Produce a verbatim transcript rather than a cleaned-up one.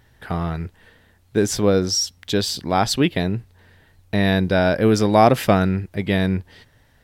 Con. This was just last weekend, and uh, it was a lot of fun. Again,